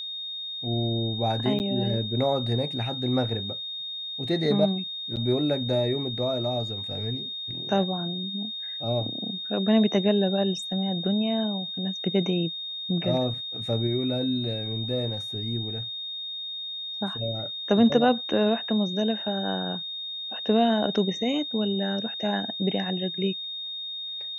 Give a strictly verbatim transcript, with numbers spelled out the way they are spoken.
وبعدين ايوه ايوه. بنقعد هناك لحد المغرب بقى، وتدعي بقى. امم. بيقول لك ده يوم الدعاء الأعظم، فاهماني؟ طبعا. اه. ربنا بيتجلى بقى لسماع الدنيا والناس بتدعي بجد. اه، فبيقول هل من ده نستجيب له. صح. طب انت بقى فطبعا بت- رحت مزدلفة، رحت بقى اتوبيسات ولا رحت ع- بري على رجليك؟